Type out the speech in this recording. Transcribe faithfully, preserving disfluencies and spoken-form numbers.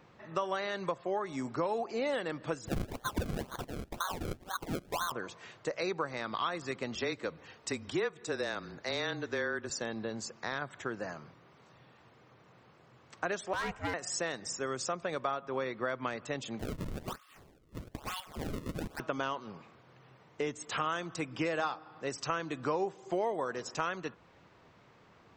the land before you. Go in and possess fathers to Abraham, Isaac, and Jacob, to give to them and their descendants after them. I just like that sense. There was something about the way it grabbed my attention. At the mountain. It's time to get up. It's time to go forward. It's time to